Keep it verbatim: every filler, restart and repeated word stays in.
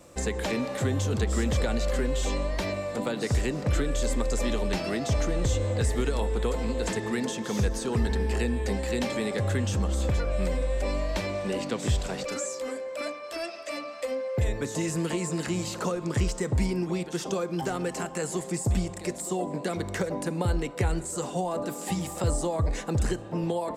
Ist der Grinch cringe und der Grinch gar nicht cringe? Und weil der Grinch cringe ist, macht das wiederum den Grinch cringe. Das würde auch bedeuten, dass der Grinch in Kombination mit dem Grin den Grinch weniger cringe macht. Hm. Nee, ich glaub, ich streich das. Mit diesem riesen Riechkolben riecht der Bienenweed bestäuben. Damit hat er so viel Speed gezogen. Damit könnte man eine ganze Horde Vieh versorgen. Am dritten Morgen